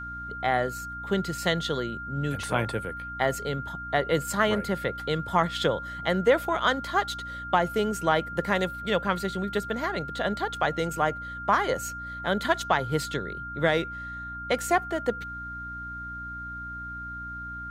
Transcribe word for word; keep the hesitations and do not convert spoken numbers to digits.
as quintessentially neutral, and scientific, as imp- as scientific, right. impartial, and therefore untouched by things like the kind of you know conversation we've just been having, but untouched by things like bias, untouched by history, right? Except that the